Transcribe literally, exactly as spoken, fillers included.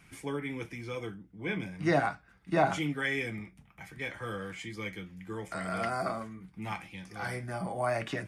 flirting with these other women. Yeah, yeah. Jean Grey and I forget her. She's like a girlfriend. Um, of not him. Like, I know why I can't